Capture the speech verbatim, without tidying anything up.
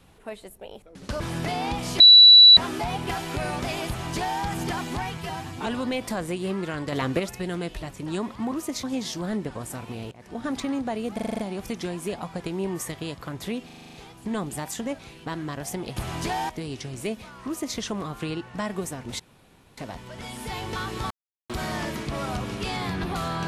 pushes me. آلبوم تازه میراندا لمبرت به نام پلاتینیوم مروز شاه ژوئن به بازار می آید. او همچنین برای دریافت جایزه آکادمی موسیقی کانتری نامزد شده و مراسم اهدای جایزه روز ششم آوریل برگزار می شود.